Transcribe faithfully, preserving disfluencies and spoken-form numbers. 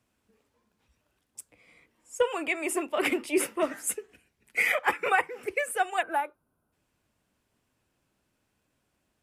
Someone give me some fucking cheese puffs. I might be somewhat like